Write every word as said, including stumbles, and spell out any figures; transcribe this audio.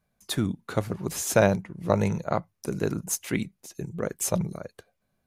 Two covered with sand running up the little street in bright sunlight.